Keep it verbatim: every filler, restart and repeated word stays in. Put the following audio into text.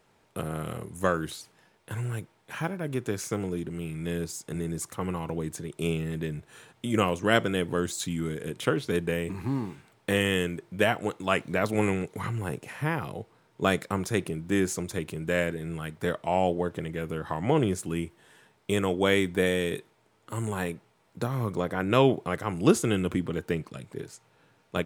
uh, verse. And I'm like, how did I get that simile to mean this? And then it's coming all the way to the end. And, you know, I was rapping that verse to you at, at church that day. Mm-hmm. And that one, like, that's one of them where I'm like, how? Like, I'm taking this, I'm taking that. And, like, they're all working together harmoniously in a way that I'm like, dog, like, I know, like, I'm listening to people that think like this. Like,